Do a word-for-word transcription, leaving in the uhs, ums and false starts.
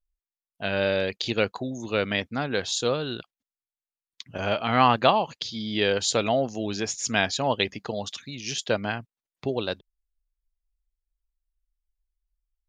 euh, qui recouvre maintenant le sol. Euh, un hangar qui, euh, selon vos estimations, aurait été construit justement pour la